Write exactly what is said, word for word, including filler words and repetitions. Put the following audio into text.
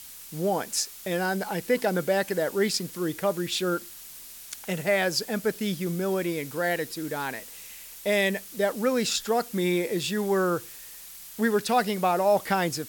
once. And on, I think on the back of that Racing for Recovery shirt, it has empathy, humility, and gratitude on it. And that really struck me as you were, we were talking about all kinds of